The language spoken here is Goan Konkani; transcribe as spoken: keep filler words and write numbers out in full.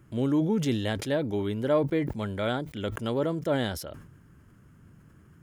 मुलुगू जिल्ल्यांतल्या गोविंदरावपेट मंडळांत लक्नवरम तळें आसा.